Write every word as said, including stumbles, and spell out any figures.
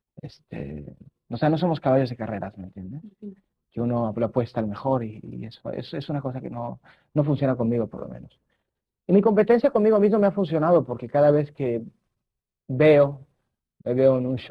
Este, o sea, no somos caballos de carreras, ¿me entiendes? Que uno lo apuesta al mejor y, y eso, eso es una cosa que no, no funciona conmigo, por lo menos. Y mi competencia conmigo mismo me ha funcionado porque cada vez que veo, me veo en un show,